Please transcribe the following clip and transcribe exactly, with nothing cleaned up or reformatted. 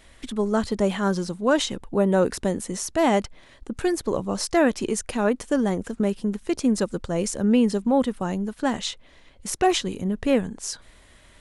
latter-day houses of worship where no expense is spared, the principle of austerity is carried to the length of making the fittings of the place a means of mortifying the flesh, especially in appearance.